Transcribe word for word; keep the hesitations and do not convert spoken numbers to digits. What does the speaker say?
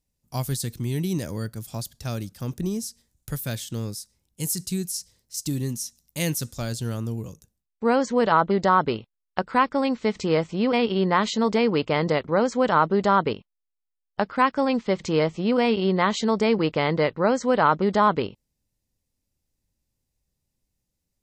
offers a community network of hospitality companies, professionals, institutes, students, and suppliers around the world. Rosewood Abu Dhabi. A crackling fiftieth U A E National Day weekend at Rosewood Abu Dhabi. A crackling fiftieth U A E National Day weekend at Rosewood Abu Dhabi.